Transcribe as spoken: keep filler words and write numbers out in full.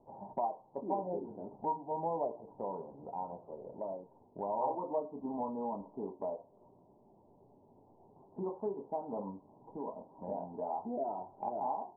But the point is, we're, we're more like historians, honestly. Like, well, I would like to do more new ones too, but feel free to send them to us. Yeah. And, uh, yeah. Uh-huh.